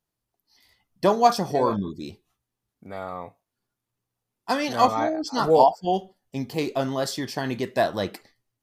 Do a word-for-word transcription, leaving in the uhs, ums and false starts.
Don't watch a horror yeah. movie. No. I mean, no, a horror's I, not well, awful in case unless you're trying to get that like